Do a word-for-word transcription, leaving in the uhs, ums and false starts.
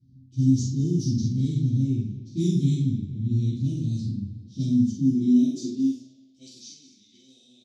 Thomas Mogensen tilbage på holdet, stenbænken, og vi havde Conradsen, som skulle leve op til de præstationer, de gjorde over